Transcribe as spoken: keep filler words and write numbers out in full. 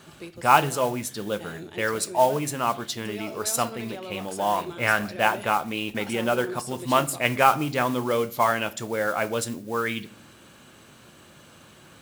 God has always delivered. There was always an opportunity or something that came along. And that got me maybe another couple of months and got me down the road far enough to where I wasn't worried